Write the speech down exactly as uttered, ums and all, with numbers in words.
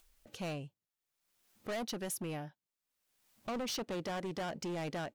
K. Branch of Isthmia. Ownership A.E.D.I.